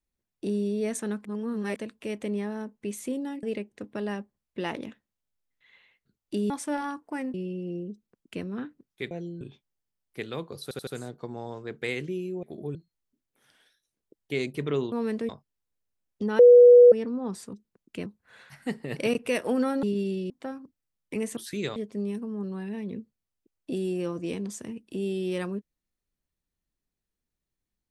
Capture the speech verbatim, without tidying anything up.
Y eso, nos quedamos en un hotel que tenía piscina directo para la playa. Y no se daba cuenta. ¿Y qué más? Qué, cual- qué loco, su- suena como de peli, cool. ¿Qué, qué Un producto? momento no, muy hermoso. Que, es que uno y en ese Sí, o- yo tenía como nueve años y o diez, no sé, y era muy